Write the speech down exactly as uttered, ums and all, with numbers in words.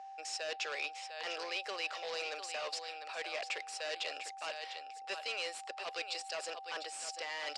surgery and legally calling themselves podiatric surgeons, but the thing is the public just doesn't understand